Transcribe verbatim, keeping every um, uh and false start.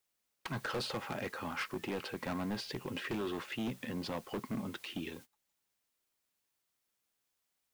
Christopher Ecker studierte Germanistik und Philosophie in Saarbrücken und Kiel.